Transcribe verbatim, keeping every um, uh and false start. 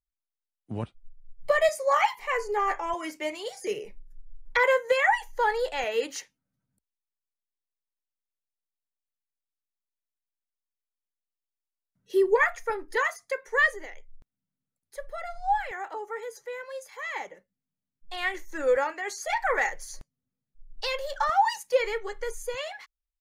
What? But his life has not always been easy. At a very funny age... he worked from dusk to president to put a lawyer over his family's head and food on their cigarettes. And he always did it with the same